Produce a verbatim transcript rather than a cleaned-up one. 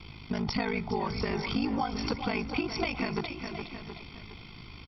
And Terry Gore says he wants to play peacemaker, but